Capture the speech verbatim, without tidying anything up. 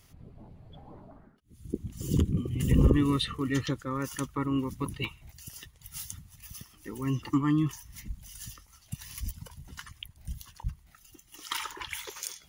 Miren amigos, Julio se acaba de atrapar un guapote de buen tamaño.